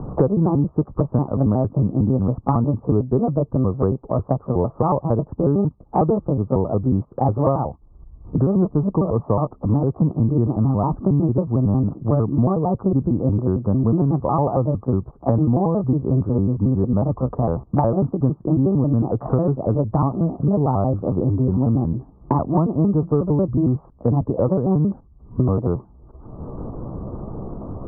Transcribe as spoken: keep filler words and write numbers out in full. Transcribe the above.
Study ninety-six percent of American Indian respondents who had been a victim of rape or sexual assault had experienced other physical abuse as well. During the physical assault, American Indian and Alaskan Native women were more likely to be injured than women of all other groups, and more of these injuries needed medical care. Violence against Indian women occurs as a daunting in the lives of Indian women. At one end of verbal abuse, and at the other end, murder.